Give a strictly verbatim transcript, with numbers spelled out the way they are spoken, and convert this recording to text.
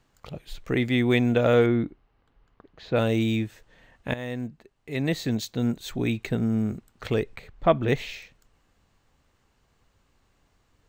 Close the preview window, click save, and in this instance we can click publish,